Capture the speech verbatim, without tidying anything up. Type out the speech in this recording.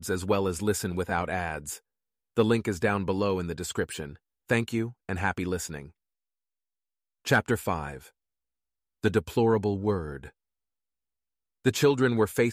as well as listen without ads. The link is down below in the description. Thank you and happy listening. Chapter five. The Deplorable Word. The children were faced